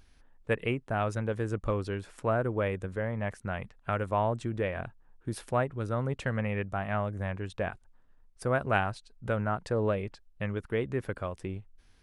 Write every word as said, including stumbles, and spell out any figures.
that eight thousand of his opposers fled away the very next night out of all Judea, whose flight was only terminated by Alexander's death. So at last, though not till late, and with great difficulty,